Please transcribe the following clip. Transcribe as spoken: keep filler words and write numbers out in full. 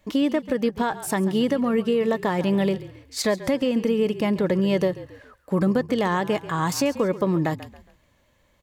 സംഗീതപ്രതിഭ സംഗീതമൊഴികെയുള്ള കാര്യങ്ങളിൽ ശ്രദ്ധ കേന്ദ്രീകരിക്കാൻ തുടങ്ങിയത് കുടുംബത്തിലാകെ ആശയക്കുഴപ്പമുണ്ടാക്കി.